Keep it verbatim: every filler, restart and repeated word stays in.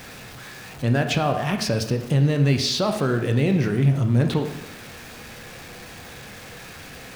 And that child accessed it, and then they suffered an injury, a mental